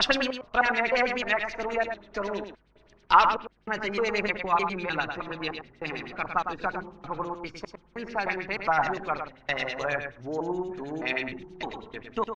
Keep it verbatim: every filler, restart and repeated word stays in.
आप चाहिए को आगे मिला करता तो इसका पकड़ो चालू करता है वो टू एंड टू